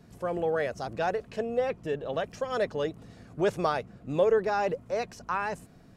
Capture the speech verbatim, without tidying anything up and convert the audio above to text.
from Lowrance. I've got it connected electronically with my Motor Guide X I